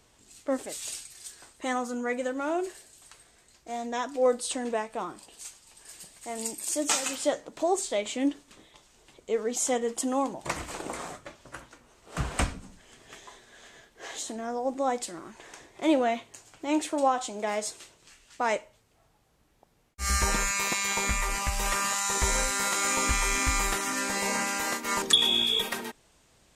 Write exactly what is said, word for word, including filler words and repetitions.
Perfect. Panel's in regular mode, and that board's turned back on. And since I reset the pull station, it resetted to normal. So now the old lights are on. Anyway, thanks for watching, guys. Bye.